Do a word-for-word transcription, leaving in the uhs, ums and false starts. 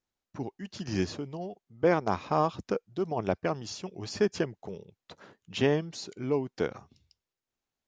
Pour utiliser ce nom, Bernard Hart demande la permission au septième comte, James Lowther.